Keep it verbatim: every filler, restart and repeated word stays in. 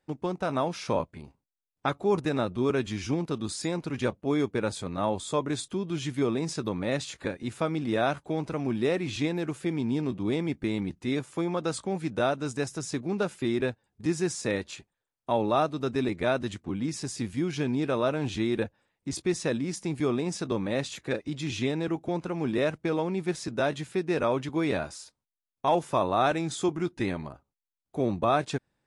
no Pantanal Shopping. A coordenadora adjunta do Centro de Apoio Operacional sobre Estudos de Violência Doméstica e Familiar contra Mulher e Gênero Feminino do M P M T foi uma das convidadas desta segunda-feira, dezessete, ao lado da delegada de Polícia Civil Janira Laranjeira, especialista em violência doméstica e de gênero contra a mulher pela Universidade Federal de Goiás. Ao falarem sobre o tema combate à